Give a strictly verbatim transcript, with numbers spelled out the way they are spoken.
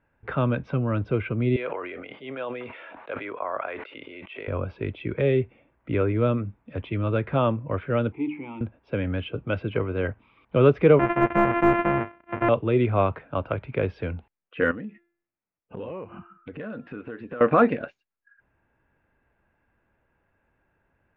comment somewhere on social media, or you may email me, W R I T E J O S H U A B L U M at gmail dot com, or if you're on the Patreon, send me a message over there. Well, let's get over about Ladyhawke. I'll talk to you guys soon. Jeremy, hello again to the thirteenth Hour Podcast.